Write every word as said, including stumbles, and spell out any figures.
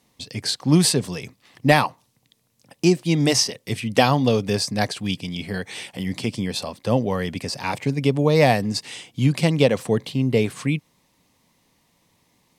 exclusively. Now, if you miss it, if you download this next week and you hear and you're kicking yourself, don't worry, because after the giveaway ends, you can get a fourteen-day free